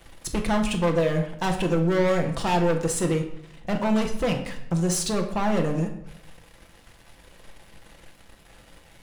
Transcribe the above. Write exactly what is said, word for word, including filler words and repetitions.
Be comfortable there after the roar and clatter of the city, and only think of the still quiet of it.